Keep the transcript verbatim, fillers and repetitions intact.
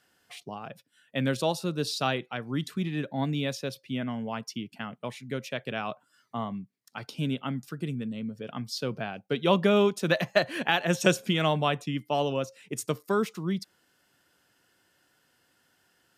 live. And there's also this site, I retweeted it on the S S P N on Y T account. Y'all should go check it out. Um, I can't, I'm forgetting the name of it. I'm so bad, but y'all go to the at S S P N on Y T, follow us. It's the first retweet